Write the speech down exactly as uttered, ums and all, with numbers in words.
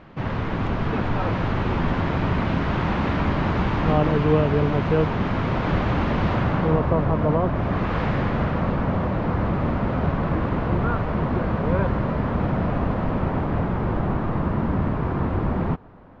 ها الاجواء ديال المصيف في مطار حضرات.